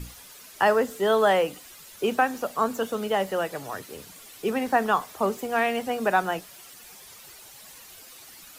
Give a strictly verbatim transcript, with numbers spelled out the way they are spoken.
I was still like, if I'm so on social media, I feel like I'm working. Even if I'm not posting or anything, but I'm like,